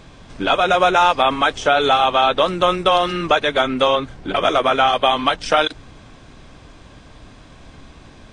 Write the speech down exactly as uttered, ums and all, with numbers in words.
Lava lava lava, matcha lava, don don don, vaya gandón. Lava lava lava, matcha.